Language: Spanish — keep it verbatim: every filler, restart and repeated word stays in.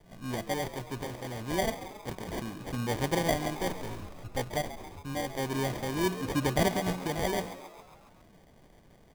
y hacer las cositas de la vida, porque sin, sin vosotros realmente este podcast no podría seguir. Y si te parecen opcionales,